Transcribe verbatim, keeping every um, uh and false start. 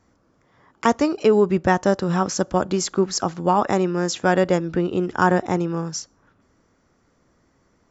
I think it would be better to help support these groups of wild animals rather than bring in other animals